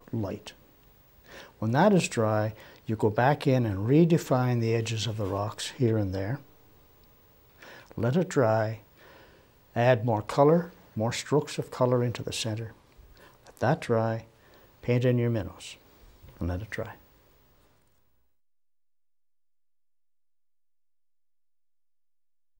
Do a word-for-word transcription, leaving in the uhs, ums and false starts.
light. When that is dry, you go back in and redefine the edges of the rocks here and there. Let it dry, add more color, more strokes of color into the center. Let that dry, paint in your minnows, and let it dry.